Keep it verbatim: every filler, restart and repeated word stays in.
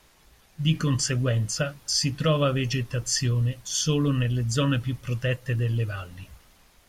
Di conseguenza si trova vegetazione solo nelle zone più protette delle valli.